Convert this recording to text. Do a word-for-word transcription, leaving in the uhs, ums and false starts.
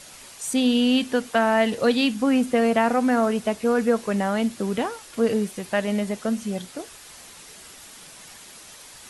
Sí, total. Oye, ¿y pudiste ver a Romeo ahorita que volvió con Aventura? ¿Pudiste estar en ese concierto?